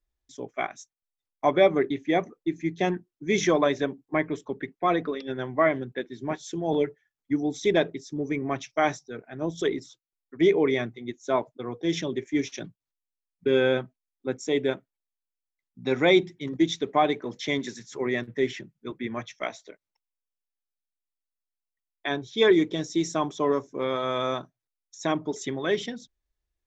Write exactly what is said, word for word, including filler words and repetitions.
so fast. However, if you have, if you can visualize a microscopic particle in an environment that is much smaller, you will see that it's moving much faster, and also it's reorienting itself. The rotational diffusion, the let's say the the rate in which the particle changes its orientation will be much faster. And here you can see some sort of uh, sample simulations.